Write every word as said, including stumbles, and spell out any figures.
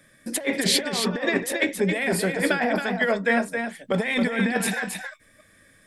Take the show. They didn't take the dancers. They might have some girls dancing, but they ain't doing that.